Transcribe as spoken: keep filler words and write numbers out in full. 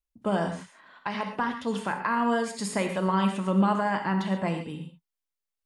birth, I had battled for hours to save the life of a mother and her baby.